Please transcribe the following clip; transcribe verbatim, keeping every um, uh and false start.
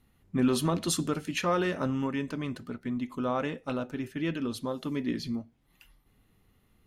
Nello smalto superficiale hanno un orientamento perpendicolare alla periferia dello smalto medesimo.